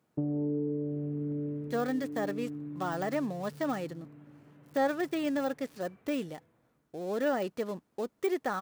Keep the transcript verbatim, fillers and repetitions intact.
Restaurant service വളരെ മോശമായിരുന്നു. Serve ചെയ്യുന്നവർക്ക് ശ്രദ്ധയില്ല. ഓരോ ഐറ്റവും ഒത്തിരി